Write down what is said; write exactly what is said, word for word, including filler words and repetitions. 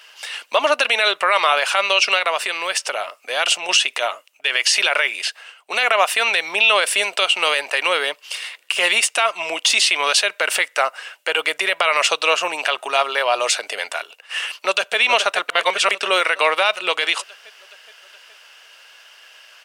Vamos a terminar el programa dejándoos una grabación nuestra de Ars Música de Vexila Regis, una grabación de mil novecientos noventa y nueve que dista muchísimo de ser perfecta, pero que tiene para nosotros un incalculable valor sentimental. Nos despedimos hasta el próximo capítulo y recordad lo que dijo